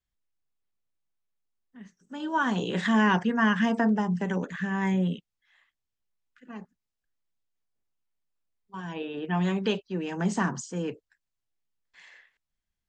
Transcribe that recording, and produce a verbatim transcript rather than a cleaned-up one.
ไม่ไหวค่ะพี่มาร์คให้แบมแบมกระโดดให้พี่มาร์คไหวน้องยังเด็กอยู่ยังไม่สามสิบ